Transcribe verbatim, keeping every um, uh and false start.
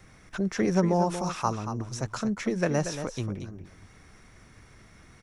Country the more for Holland was a country the less for England.